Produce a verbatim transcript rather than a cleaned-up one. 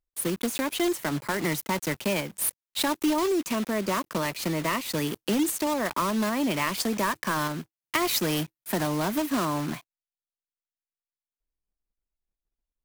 Sleep disruptions from partners, pets, or kids? Shop the all-new Tempur-Adapt collection at Ashley, in-store or online at ashley dot com. Ashley, for the love of home.